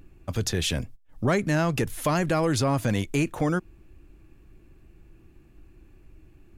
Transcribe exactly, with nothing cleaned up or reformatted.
A petition. Right now, get five dollars off any eight-corner